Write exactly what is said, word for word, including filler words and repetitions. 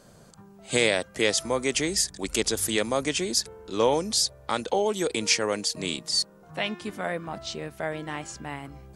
Here at Pierce Mortgages, we cater for your mortgages, loans, and all your insurance needs. Thank you very much. You're a very nice man.